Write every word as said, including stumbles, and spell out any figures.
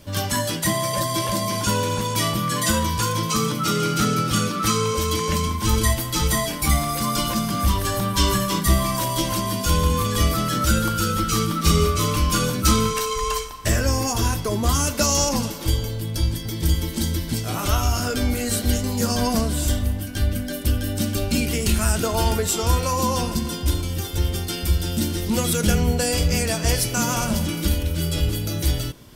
Solo, no sé dónde era esta.